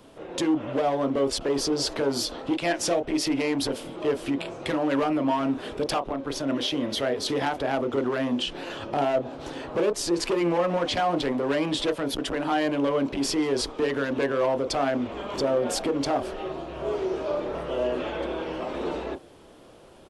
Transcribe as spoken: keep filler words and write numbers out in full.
do well in both spaces, because you can't sell P C games if, if you can only run them on the top one percent of machines, right? So you have to have a good range. Uh, but it's it's getting more and more challenging. The range difference between high-end and low-end P C is bigger and bigger all the time, so it's getting tough.